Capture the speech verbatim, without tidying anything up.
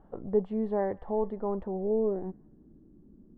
the Jews are told to go into war